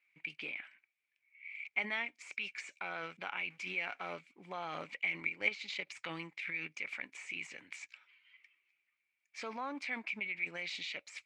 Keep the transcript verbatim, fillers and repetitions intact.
began. And that speaks of the idea of love and relationships going through different seasons. So long-term committed relationships